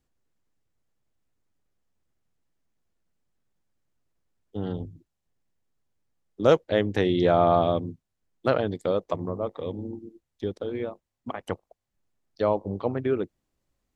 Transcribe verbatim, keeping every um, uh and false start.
Ừ. Lớp em thì ờ, lớp em thì cỡ tầm đâu đó cỡ chưa tới ờ, ba chục, do cũng có mấy đứa là